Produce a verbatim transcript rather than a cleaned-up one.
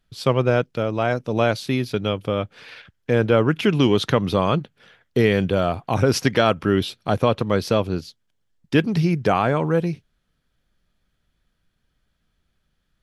some of that uh, la the last season of uh, and uh, Richard Lewis comes on, and uh, honest to God, Bruce, I thought to myself, is didn't he die already?